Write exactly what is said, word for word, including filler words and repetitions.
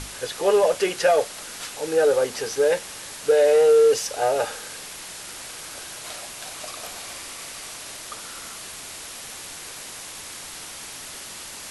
There's quite a lot of detail on the elevators there. There's uh,